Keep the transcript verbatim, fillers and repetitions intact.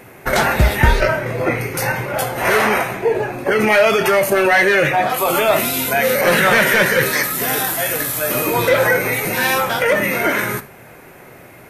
Here's my other girlfriend right here. Back fuck up. Back fuck up.